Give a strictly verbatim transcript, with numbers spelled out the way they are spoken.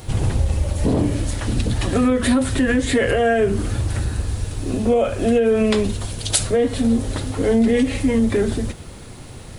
And we'd have to look at um, what the um, better conditions of the